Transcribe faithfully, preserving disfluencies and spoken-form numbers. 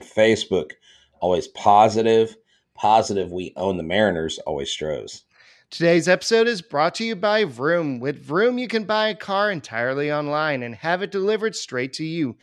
Facebook, always positive. Positive, we own the Mariners, always Stros. Today's episode is brought to you by Vroom. With Vroom, you can buy a car entirely online and have it delivered straight to you.